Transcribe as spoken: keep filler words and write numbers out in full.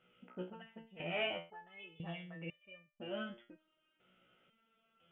porque eu tô nessa dieta, né, e já emagreci um tanto,